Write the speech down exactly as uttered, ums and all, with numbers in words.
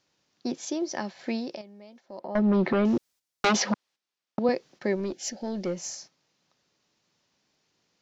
it seems are free and meant for all migrant work permits holders